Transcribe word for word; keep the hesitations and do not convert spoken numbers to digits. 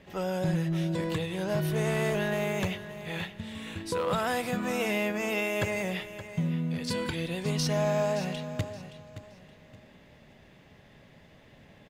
But you give you that feeling, yeah, so I can be me. It's okay to be sad.